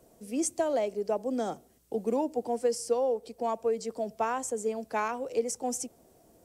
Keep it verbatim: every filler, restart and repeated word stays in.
Vista Alegre do Abunã. O grupo confessou que, com o apoio de comparsas em um carro, eles conseguiram